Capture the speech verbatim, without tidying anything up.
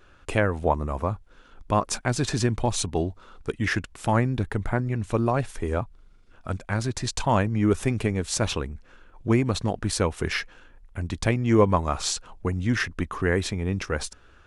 care of one another, but as it is impossible that you should find a companion for life here, and as it is time you are thinking of settling, we must not be selfish and detain you among us when you should be creating an interest